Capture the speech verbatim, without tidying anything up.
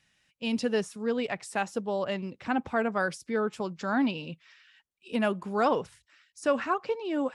into this really accessible and kind of part of our spiritual journey, you know, growth. So how can you